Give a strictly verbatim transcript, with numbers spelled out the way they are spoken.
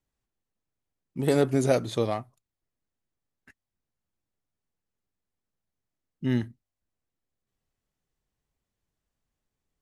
هنا بنزهق بسرعة. امم.